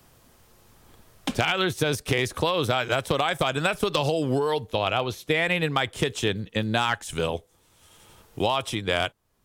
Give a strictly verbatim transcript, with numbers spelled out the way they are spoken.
Tyler says case closed. I, that's what I thought, and that's what the whole world thought. I was standing in my kitchen in Knoxville watching that.